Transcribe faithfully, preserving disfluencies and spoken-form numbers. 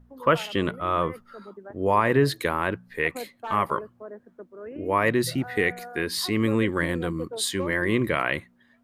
Question of why does God pick Avram? Why does he pick this seemingly random Sumerian guy